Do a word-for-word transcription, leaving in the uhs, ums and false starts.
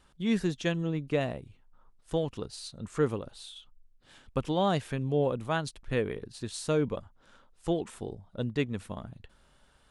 Youth is generally gay, thoughtless, and frivolous, but life in more advanced periods is sober, thoughtful, and dignified.